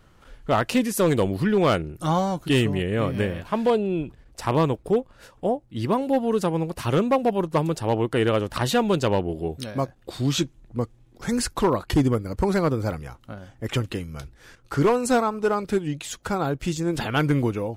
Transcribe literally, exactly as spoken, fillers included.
그 아케이드성이 너무 훌륭한 아, 게임이에요. 네. 네. 한번 잡아놓고 어? 이 방법으로 잡아놓고 다른 방법으로도 한번 잡아볼까 이래가지고 다시 한번 잡아보고 네. 막 구식 막 횡스크롤 아케이드만 내가 평생 하던 사람이야. 네. 액션 게임만. 그런 사람들한테도 익숙한 알피지는 잘 만든 거죠.